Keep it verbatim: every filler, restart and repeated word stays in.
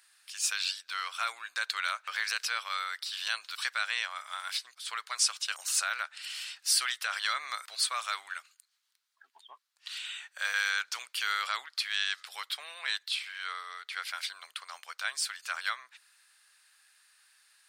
Il s'agit de Raoul Datola, réalisateur euh, qui vient de préparer un, un film sur le point de sortir en salle, Solitarium. Bonsoir Raoul. Bonsoir. Euh, donc euh, Raoul, tu es breton et tu, euh, tu as fait un film donc, tourné en Bretagne, Solitarium.